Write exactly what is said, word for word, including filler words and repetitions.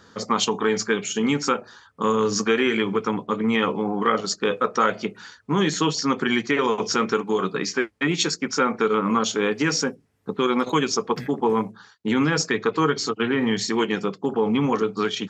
наша украинская пшеница, э, сгорели в этом огне вражеской атаки. Ну и, собственно, прилетела в центр города. Исторический центр нашей Одессы, который находится под куполом ЮНЕСКО, и который, к сожалению, сегодня этот купол не может защитить.